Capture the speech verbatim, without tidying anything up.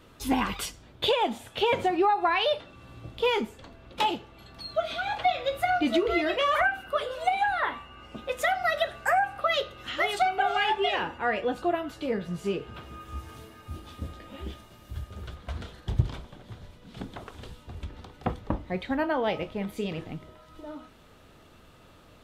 What's that? Kids, kids, are you all right? Kids, hey. What happened? It sounds Did like you hear like that? An earthquake. Yeah. It sounded like an earthquake. Let's I have no idea. All right, let's go downstairs and see. All right, turn on the light. I can't see anything.